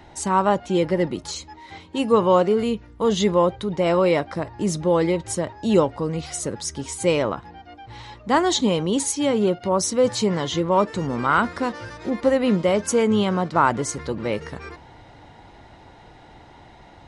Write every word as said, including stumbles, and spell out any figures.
Sava Atije Grbić i govorili o životu devojaka iz Boljevca i okolnih srpskih sela. Današnja emisija je posvećena životu momaka u prvim decenijama dvadesetog veka.